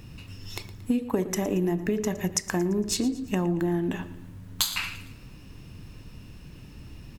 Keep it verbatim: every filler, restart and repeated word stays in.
Ikweta inapita katika nchi ya Uganda.